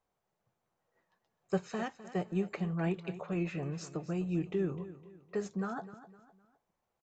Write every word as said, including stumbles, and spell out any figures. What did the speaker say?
The fact that you can write equations the way you do does not